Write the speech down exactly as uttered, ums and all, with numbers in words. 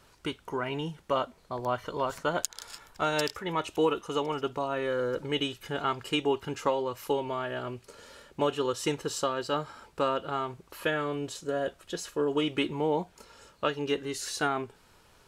bit grainy, but I like it like that. I pretty much bought it because I wanted to buy a MIDI um, keyboard controller for my um, modular synthesizer, but um, found that just for a wee bit more I can get this um,